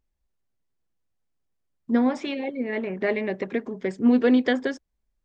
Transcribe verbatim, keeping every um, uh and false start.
No, sí, dale, dale, dale, no te preocupes. Muy bonitas tus